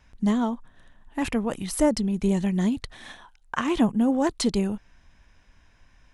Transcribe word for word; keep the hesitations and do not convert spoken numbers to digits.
Now, after what you said to me the other night, I don't know what to do."